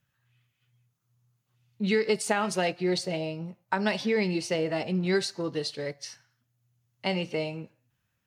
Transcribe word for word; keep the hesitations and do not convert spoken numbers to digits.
you're, it sounds like you're saying, I'm not hearing you say that in your school district, anything